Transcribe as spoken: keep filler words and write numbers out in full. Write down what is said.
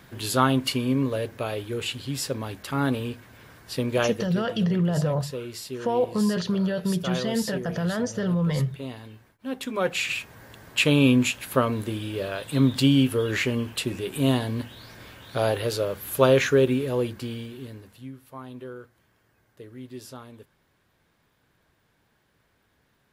Design team led by Yoshihisa Maitani, ciutador i driblador. Fou un dels millors mitjocentres catalans del moment. Not too much changed from the uh, M D version to the N. Uh, it has a flash-ready L E D in the viewfinder. They redesigned the